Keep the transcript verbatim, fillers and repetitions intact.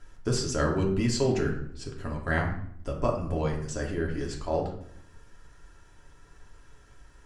"This is our would-be soldier," said Colonel Graham. "The Button Boy, as I hear he is called."